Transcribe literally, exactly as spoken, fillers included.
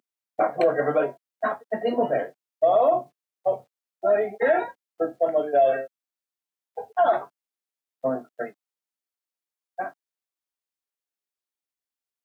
Back to work, everybody. Stop the dingleberry. Oh? Oh, somebody here? For somebody out here. Oh. Going crazy.